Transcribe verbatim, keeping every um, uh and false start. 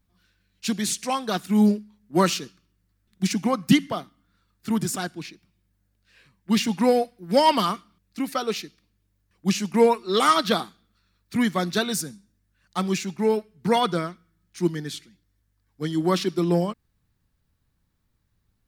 should be stronger through worship. We should grow deeper through discipleship. We should grow warmer through fellowship. We should grow larger through evangelism. And we should grow broader through ministry. When you worship the Lord,